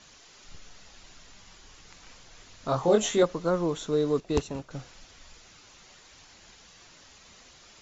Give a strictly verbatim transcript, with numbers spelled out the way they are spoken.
А хочешь я покажу своего песенка?